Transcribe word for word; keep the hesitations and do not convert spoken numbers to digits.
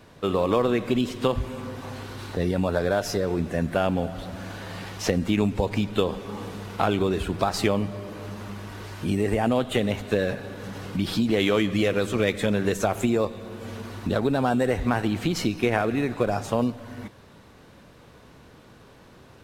El dolor de Cristo, pedíamos la gracia o intentamos sentir un poquito algo de su pasión, y desde anoche en esta vigilia y hoy día de resurrección, el desafío de alguna manera es más difícil, que es abrir el corazón